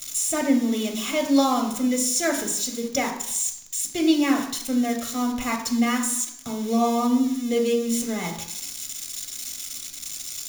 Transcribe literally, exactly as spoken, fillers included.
suddenly and headlong from the surface to the depths, spinning out from their compact mass a long, living thread.